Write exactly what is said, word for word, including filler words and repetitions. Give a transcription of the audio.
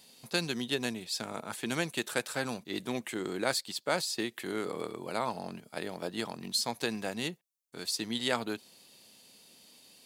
centaines de milliers d'années. C'est un, un phénomène qui est très très long. Et donc euh, là, ce qui se passe, c'est que, euh, voilà, en, allez, on va dire en une centaine d'années, euh, ces milliards de